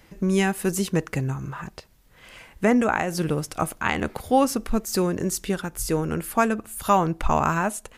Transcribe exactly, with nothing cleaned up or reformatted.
mir für sich mitgenommen hat. Wenn du also Lust auf eine große Portion Inspiration und volle Frauenpower hast,